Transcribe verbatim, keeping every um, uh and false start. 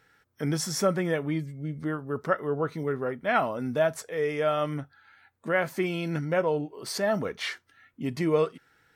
And this is something that we we we're we're, we're working with right now, and that's a um, graphene metal sandwich. You do a